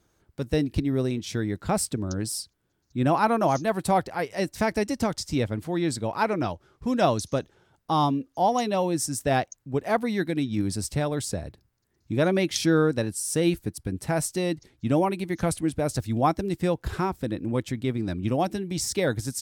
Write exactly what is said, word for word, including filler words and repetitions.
but then can you really insure your customers? You know, I don't know. I've never talked. I, in fact, I did talk to T F N four years ago. I don't know. Who knows? But um, all I know is, is that whatever you're going to use, as Taylor said, you got to make sure that it's safe. It's been tested. You don't want to give your customers bad stuff. You want them to feel confident in what you're giving them. You don't want them to be scared because it's